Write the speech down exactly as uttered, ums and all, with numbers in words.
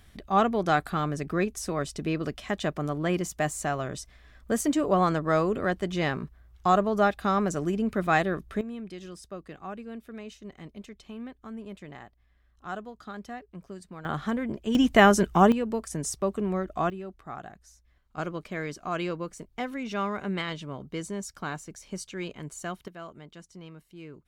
Audible dot com is a great source to be able to catch up on the latest bestsellers. Listen to it while on the road or at the gym. Audible dot com is a leading provider of premium digital spoken audio information and entertainment on the Internet. Audible content includes more than one hundred eighty thousand audiobooks and spoken word audio products. Audible carries audiobooks in every genre imaginable: business, classics, history, and self-development, just to name a few.